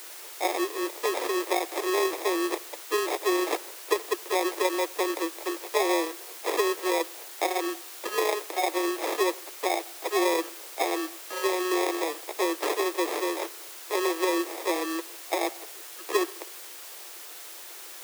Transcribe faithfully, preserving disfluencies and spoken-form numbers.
and intentions that are mentioned ceases, disciplines and offenders control, progress, and demand patterns shift back toward and dynamic for services, innovation, at good